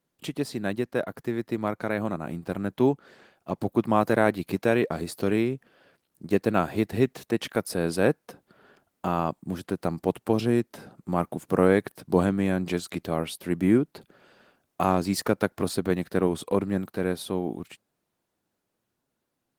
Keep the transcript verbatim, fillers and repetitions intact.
Určitě si najděte aktivity Marka Rejhona na internetu a pokud máte rádi kytary a historii, jděte na hithit tečka cé zet a můžete tam podpořit Markův projekt Bohemian Jazz Guitars Tribute a získat tak pro sebe některou z odměn, které jsou určitě